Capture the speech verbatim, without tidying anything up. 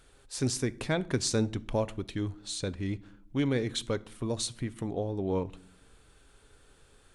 "Since they can't consent to part with you," said he, "we may expect philosophy from all the world."